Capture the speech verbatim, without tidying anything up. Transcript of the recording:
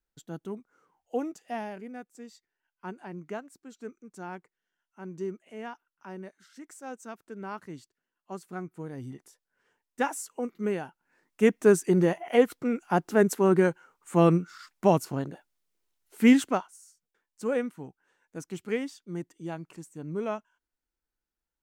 Bestattung und er erinnert sich an einen ganz bestimmten Tag, an dem er eine schicksalshafte Nachricht aus Frankfurt erhielt. Das und mehr gibt es in der elften Adventsfolge von Sportsfreunde. Viel Spaß! Zur Info: Das Gespräch mit Jan Christian Müller